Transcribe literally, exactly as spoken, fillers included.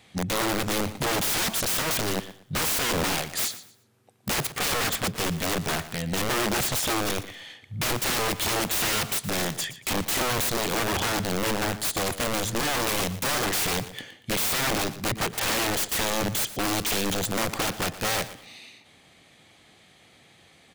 You do everything. Well, in fact, essentially, they're full of rags. That's pretty much what they did back then. They weren't necessarily built-in mechanic shops that continuously overhaul the network stuff. It was literally a dealership. You saw that they put tires, tubes, oil changes, and all crap like that.